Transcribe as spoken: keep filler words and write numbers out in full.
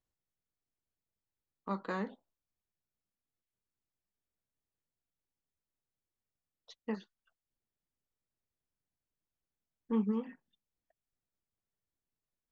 Ok, certo. Uhum.